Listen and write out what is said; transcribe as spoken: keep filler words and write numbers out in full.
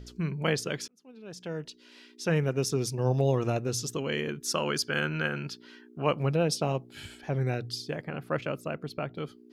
Hmm, wait a sec. Since when did I start saying that this is normal or that this is the way it's always been? And what when did I stop having that yeah kind of fresh outside perspective?